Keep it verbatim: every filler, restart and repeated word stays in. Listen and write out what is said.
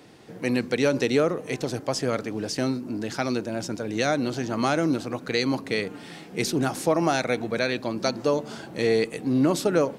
En el periodo anterior, estos espacios de articulación dejaron de tener centralidad, no se llamaron. Nosotros creemos que es una forma de recuperar el contacto, eh, no solo